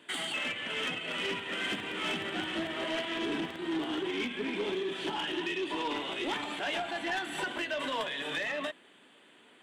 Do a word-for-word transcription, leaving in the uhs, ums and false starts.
Остается предо мной, любимый.